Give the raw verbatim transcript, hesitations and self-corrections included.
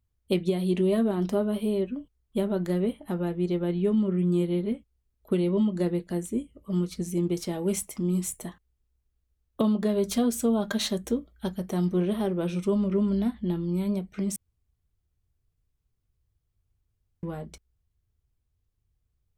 ebyahirwe y'abantu abaheeru y'abagabe ababaire bari omu runyerere kureeba omugabekazi omu kizimbe kya Westminster. Omugabe Charles owaakashatu akatamburira aha rubaju rw'omurumuna na munyaanya Prince Edward.